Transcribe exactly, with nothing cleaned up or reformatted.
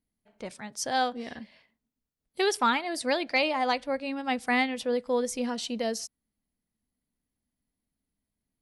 different. So yeah, it was fine. It was really great. I liked working with my friend. It was really cool to see how she does